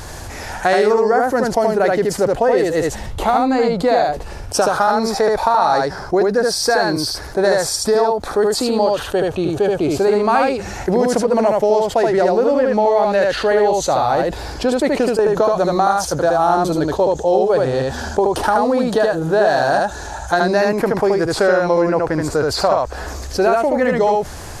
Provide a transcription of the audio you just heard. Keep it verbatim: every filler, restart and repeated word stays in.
A little reference point that I give to the players is, can they get to hands hip high with the sense that they're still pretty much fifty fifty. So they might, if we were to put them on a force plate, be a little bit more on their trail side, just because they've got the mass of their arms and the club over here. But can we get there and then complete the turn loading up into the top? So that's what we're going to go